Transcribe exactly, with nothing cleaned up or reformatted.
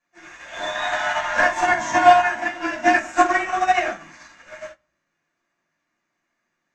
That's our show.